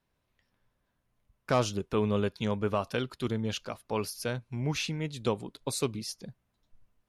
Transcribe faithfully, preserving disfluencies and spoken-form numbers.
Każdy pełnoletni obywatel, który mieszka w Polsce, musi mieć dowód osobisty